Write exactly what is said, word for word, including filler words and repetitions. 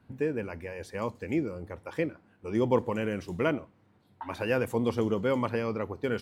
de la que se ha obtenido en Cartagena. Lo digo por poner en su plano. Más allá de fondos europeos, más allá de otras cuestiones.